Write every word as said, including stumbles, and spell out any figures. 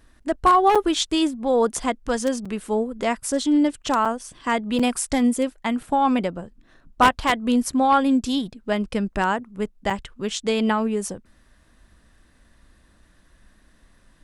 The power which these boards had possessed before the accession of Charles had been extensive and formidable, but had been small indeed when compared with that which they now usurp.